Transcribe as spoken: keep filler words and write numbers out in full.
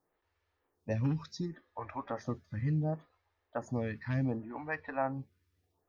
Wer hochzieht und Rutterschutz verhindert, dass neue Keime in die Umwelt gelangen?